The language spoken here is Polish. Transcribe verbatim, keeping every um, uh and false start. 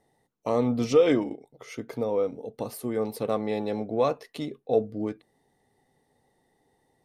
— Andrzeju! — krzyknąłem, opasując ramieniem gładki obły.